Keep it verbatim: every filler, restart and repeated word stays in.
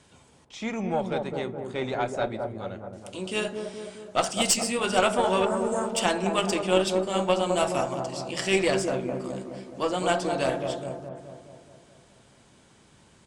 چی رو مخته که خیلی عصبیت میکنه؟ اینکه وقتی یه چیزی رو به طرف مقابل میگم چندین بار تکرارش میکنم بازم نفهمتش، این خیلی عصبی میکنه، بازم نتونه درکش کنه.